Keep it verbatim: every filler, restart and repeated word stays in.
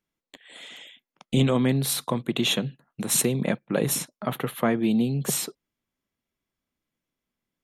In women's competition, the same applies: after five innings